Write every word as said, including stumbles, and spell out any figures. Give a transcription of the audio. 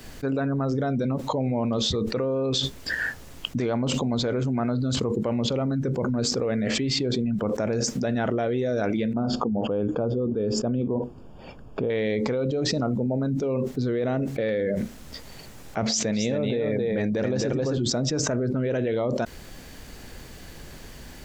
el daño más grande, ¿no? Como nosotros, digamos, como seres humanos nos preocupamos solamente por nuestro beneficio, sin importar es dañar la vida de alguien más, como fue el caso de este amigo, que creo yo si en algún momento se hubieran eh, abstenido de, de venderles ese tipo de sustancias, tal vez no hubiera llegado tan